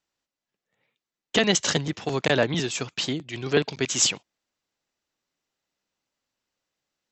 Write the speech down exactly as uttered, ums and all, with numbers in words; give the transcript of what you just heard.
Canestrini provoqua la mise sur pied d'une nouvelle compétition.